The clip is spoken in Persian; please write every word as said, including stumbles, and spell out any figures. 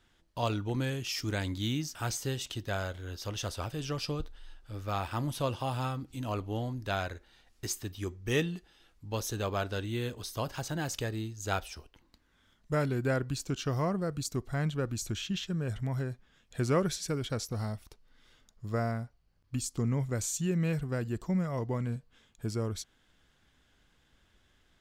آلبوم شورانگیز هستش که در سال شصت و هفت اجرا شد و همون سالها هم این آلبوم در استودیو بل با صدابرداری استاد حسن عسکری ضبط شد. بله، در بیست و چهار و بیست و پنج و بیست و شش مهر ماه هزار و سیصد و شصت و هفت و بیست و نه و سی مهر و یکم آبان هزار